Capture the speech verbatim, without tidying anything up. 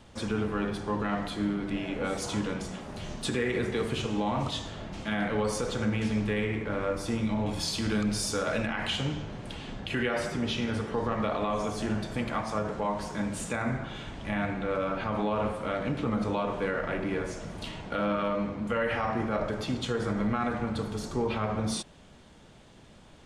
to deliver this program to the uh, students. Today is the official launch, and it was such an amazing day uh, seeing all of the students uh, in action. Curiosity Machine is a program that allows the student to think outside the box in STEM and uh, have a lot of uh, implement a lot of their ideas. Um, very happy that the teachers and the management of the school have been